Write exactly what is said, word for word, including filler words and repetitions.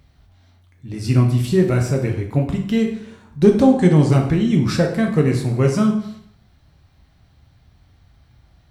Les identifier va s'avérer compliqué, d'autant que dans un pays où chacun connaît son voisin,